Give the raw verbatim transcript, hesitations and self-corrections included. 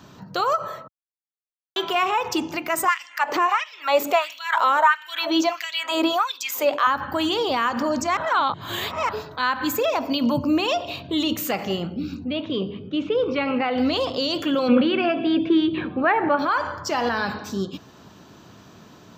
तो क्या है, चित्र कथा है। मैं इसका एक बार और आपको रिवीजन कर दे रही हूँ जिससे आपको ये याद हो जाए, आप इसे अपनी बुक में लिख सकें। देखिए, किसी जंगल में एक लोमड़ी रहती थी, वह बहुत चालाक थी।